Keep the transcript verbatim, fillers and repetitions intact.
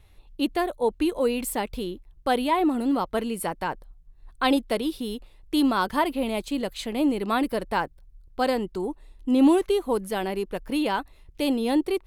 इतर ओपिओइडसाठी पर्याय म्हणून वापरली जातात आणि तरीही ती माघार घेण्याची लक्षणे निर्माण करतात, परंतु निमुळती होत जाणारी प्रक्रिया ते नियंत्रित